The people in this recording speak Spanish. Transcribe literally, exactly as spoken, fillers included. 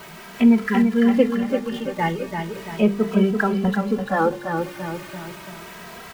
En el caso de secuencias digitales, esto puede causar resultados